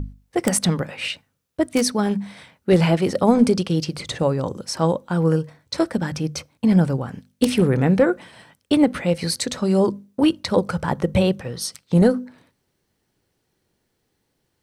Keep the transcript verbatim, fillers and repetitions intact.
the custom brush. But this one will have its own dedicated tutorial, so I will talk about it in another one. If you remember, in the previous tutorial, we talked about the papers, you know?